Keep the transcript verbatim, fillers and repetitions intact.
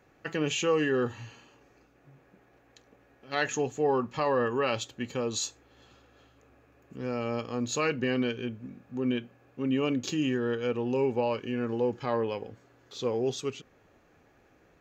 not going to show your actual forward power at rest, because uh, on sideband, it, it when it when you unkey, you're at a low vol, you're at a low power level. So we'll switch.